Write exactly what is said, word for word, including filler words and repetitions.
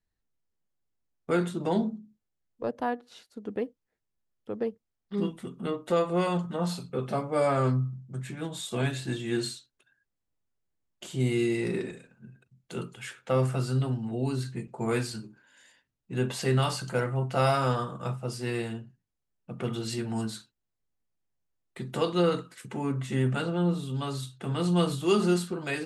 Oi, tudo bom? Boa tarde, tudo bem? Tô bem. Hum. Tudo, eu tava, nossa, eu tava, eu tive um sonho esses dias que eu, acho que eu tava fazendo música e coisa, e daí eu pensei, nossa, eu quero voltar a, a fazer, a produzir música. Que toda, tipo, de mais ou menos umas, pelo menos umas duas vezes por mês